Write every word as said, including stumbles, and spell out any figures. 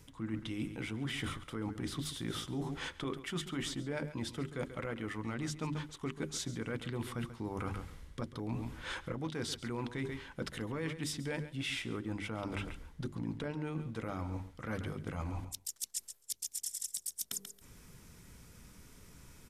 У людей, живущих в твоем присутствии вслух, то чувствуешь себя не столько радиожурналистом, сколько собирателем фольклора. Потом, работая с пленкой, открываешь для себя еще один жанр – документальную драму, радиодраму.